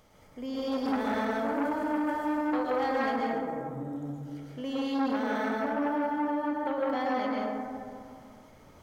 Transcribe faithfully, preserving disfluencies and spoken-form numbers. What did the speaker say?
lima, tocan lima, tocan